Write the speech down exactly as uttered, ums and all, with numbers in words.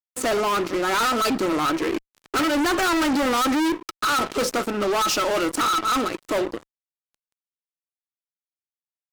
said laundry. Like, I don't like doing laundry. I mean, not that I don't like doing laundry. I put stuff in the washer all the time. I'm like, fold it.